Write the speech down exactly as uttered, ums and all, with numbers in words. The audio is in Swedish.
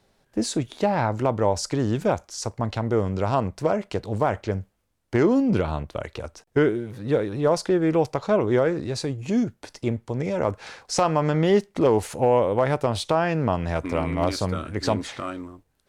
Det är så jävla bra skrivet så att man kan beundra hantverket och verkligen beundra hantverket. Jag, jag skriver ju låtar själv och jag är, jag är så djupt imponerad. Samma med Meat Loaf och vad heter han? Steinman heter han. Mm, va? Som, liksom, Steinman.